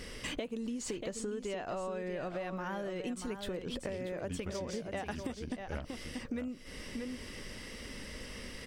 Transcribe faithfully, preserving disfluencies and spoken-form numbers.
Jeg kan lige se dig sidde der og, og være meget og intellektuel og tænke over det. Ja. Ja. Men, men